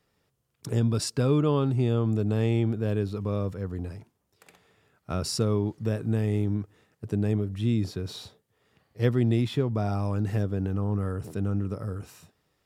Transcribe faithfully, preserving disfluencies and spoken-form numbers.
and bestowed on him the name that is above every name. Uh, so that name, at the name of Jesus, every knee shall bow in heaven and on earth and under the earth,